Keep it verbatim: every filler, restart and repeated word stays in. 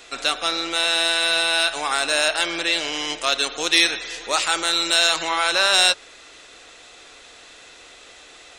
التقى الماء على أمر قد قدر وحملناه على